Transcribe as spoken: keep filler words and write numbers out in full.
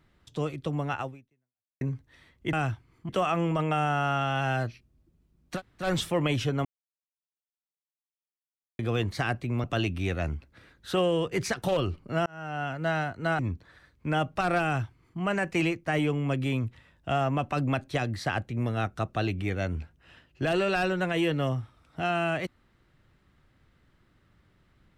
gusto itong mga awitin. Ito, ito ang mga tra transformation ng gawin sa ating mga paligiran. So it's a call na na na, na para manatili tayong maging uh, mapagmatyag sa ating mga kapaligiran. Lalo-lalo na ngayon, no. Uh,